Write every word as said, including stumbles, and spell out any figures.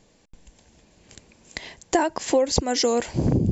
так форс мажор